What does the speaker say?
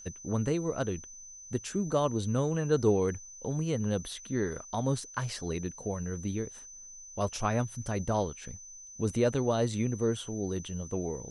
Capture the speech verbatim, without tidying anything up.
that when they were uttered, the true God was known and adored only in an obscure, almost isolated corner of the earth, while triumphant idolatry was the otherwise universal religion of the world.